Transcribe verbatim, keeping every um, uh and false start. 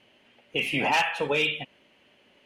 If you have to wait